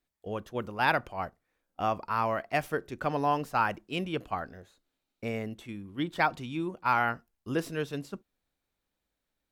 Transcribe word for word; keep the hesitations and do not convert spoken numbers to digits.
or toward the latter part of our effort to come alongside India partners and to reach out to you, our listeners and support.